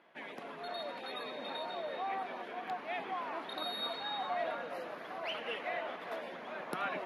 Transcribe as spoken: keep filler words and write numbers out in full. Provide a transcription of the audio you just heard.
Dale.